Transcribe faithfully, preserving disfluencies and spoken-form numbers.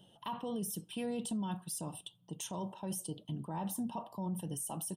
Apple is superior to Microsoft, the troll posted, and grabbed some popcorn for the subsequent